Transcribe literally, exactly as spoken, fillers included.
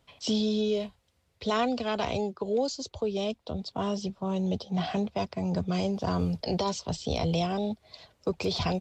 Sie planen gerade ein großes Projekt, und zwar, sie wollen mit den Handwerkern gemeinsam das, was sie erlernen, wirklich